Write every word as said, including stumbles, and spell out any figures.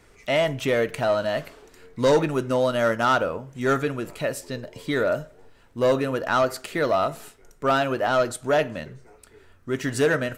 and Jared Kalanick, Logan with Nolan Arenado, Yervin with Keston Hiura, Logan with Alex Kirilloff, Brian with Alex Bregman, Richard Zitterman